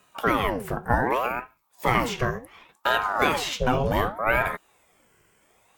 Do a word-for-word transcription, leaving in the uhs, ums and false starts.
Plan for earlier, faster, and less snowmelt.